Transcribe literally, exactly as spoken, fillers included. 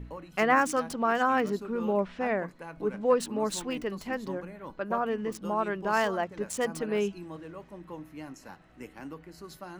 And as unto mine eyes it grew more fair, with voice more sweet and tender, but not in this modern dialect, it said to me,